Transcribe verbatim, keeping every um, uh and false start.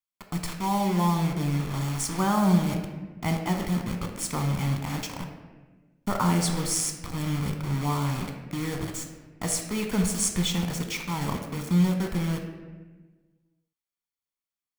A tall, long limbed lass, well knit, and evidently both strong and agile. Her eyes were splendid, wide, fearless, as free from suspicion as a child who has never been